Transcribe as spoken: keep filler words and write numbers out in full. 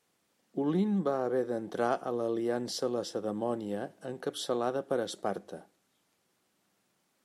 Olint va haver d'entrar a l'aliança lacedemònia encapçalada per Esparta.